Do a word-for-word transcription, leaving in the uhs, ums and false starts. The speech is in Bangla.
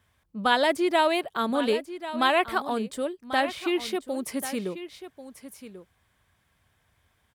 বালাজি রাওয়ের আমলে মারাঠা অঞ্চল তার শীর্ষে পৌঁছেছিল।